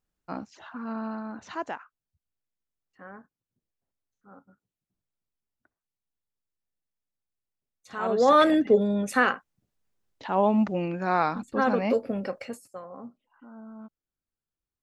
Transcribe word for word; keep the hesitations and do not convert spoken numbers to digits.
아, 사, 사자. 자, 사. 자원봉사. 자원봉사. 또 사로 사네? 또 공격했어. 사...